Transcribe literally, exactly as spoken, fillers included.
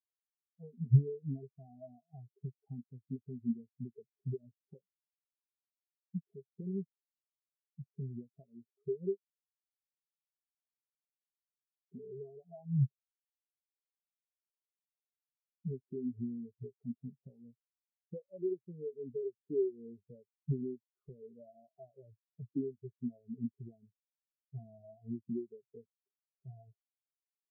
here modify our text context in the page and just look at the export. Okay, finish. As soon as your file is created, um, you'll see here with the content folder. So everything that embedded here is that we need to create a, a, a build system into one, uh, and we can do that with uh,